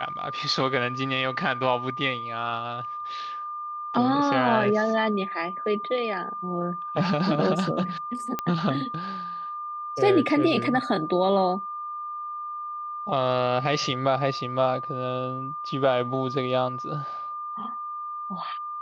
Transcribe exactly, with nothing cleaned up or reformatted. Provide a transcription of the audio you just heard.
然吧。比如说，可能今年又看多少部电影啊。对，虽哦，然原来你还会这样，我无所谓。所以你对，看电影看的确实，很多喽？呃，还行吧，还行吧，可能几百部这个样子。哇，